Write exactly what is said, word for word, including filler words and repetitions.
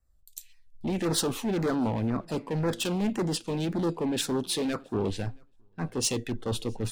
L'idrosolfuro di ammonio è commercialmente disponibile come soluzione acquosa, anche se è piuttosto costoso.